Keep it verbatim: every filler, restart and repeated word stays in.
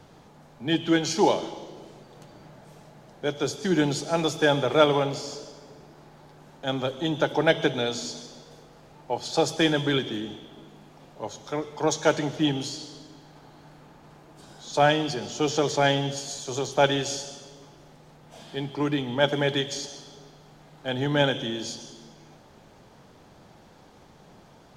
need to ensure that the students understand the relevance and the interconnectedness of sustainability of cross-cutting themes, science and social science, social studies, including mathematics and humanities,